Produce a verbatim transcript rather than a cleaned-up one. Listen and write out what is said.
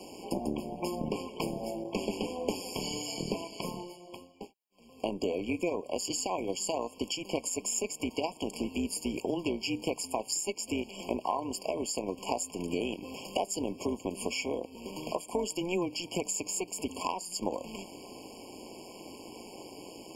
And there you go. As you saw yourself, the G T X six sixty definitely beats the older G T X five sixty in almost every single test in game. That's an improvement for sure. Of course, the newer G T X six sixty costs more.